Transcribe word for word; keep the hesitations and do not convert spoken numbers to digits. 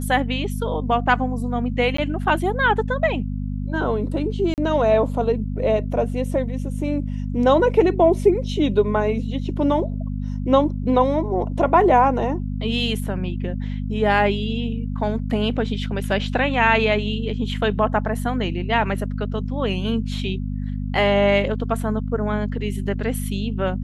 serviço, botávamos o nome dele e ele não fazia nada também. Não, entendi. Não, é, eu falei, é, trazia serviço assim, não naquele bom sentido, mas de tipo, não, não, não trabalhar, né? Isso, amiga. E aí, com o tempo, a gente começou a estranhar, e aí a gente foi botar pressão nele. Ele, ah, mas é porque eu tô doente, é, eu tô passando por uma crise depressiva.